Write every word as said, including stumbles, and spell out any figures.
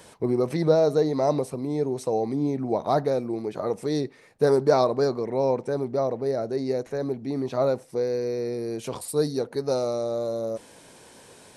وبيبقى فيه بقى زي معاه مسامير وصواميل وعجل ومش عارف ايه. تعمل بيه عربية جرار، تعمل بيه عربية عادية، تعمل بيه مش عارف آه، شخصية كده